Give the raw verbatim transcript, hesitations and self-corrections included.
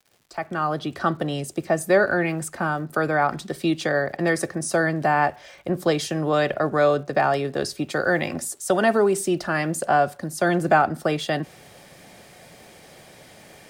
technology companies because their earnings come further out into the future, and there's a concern that inflation would erode the value of those future earnings. So whenever we see times of concerns about inflation,